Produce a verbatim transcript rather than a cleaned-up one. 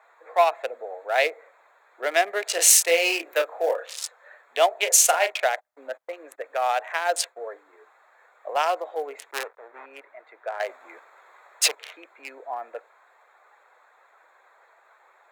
profitable, right? Remember to stay the course. Don't get sidetracked from the things that God has for you. Allow the Holy Spirit to lead and to guide you, to keep you on the